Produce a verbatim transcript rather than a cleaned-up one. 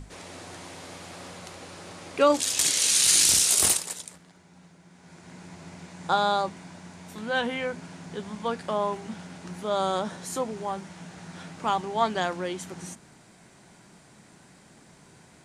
Go! Um, from that here, it looks like, um, the silver one probably won that race, but the